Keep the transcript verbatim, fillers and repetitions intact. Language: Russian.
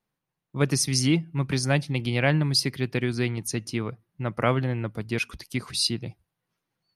В этой связи мы признательны Генеральному секретарю за инициативы, направленные на поддержку таких усилий.